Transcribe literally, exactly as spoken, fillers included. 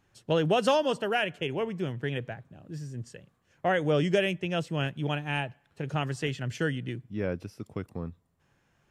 Well, it was almost eradicated. What are we doing? We're bringing it back now. This is insane. All right, Will, you got anything else you want you want to add to the conversation? I'm sure you do. Yeah, just a quick one.